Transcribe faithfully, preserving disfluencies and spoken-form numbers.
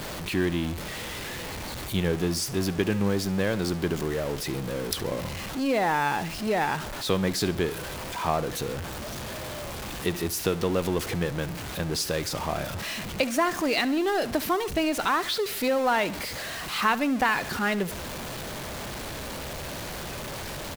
security, you know, there's there's a bit of noise in there and there's a bit of reality in there as well. Yeah, yeah. So it makes it a bit harder to, it, it's the, the level of commitment and the stakes are higher. Exactly. And, you know, the funny thing is I actually feel like having that kind of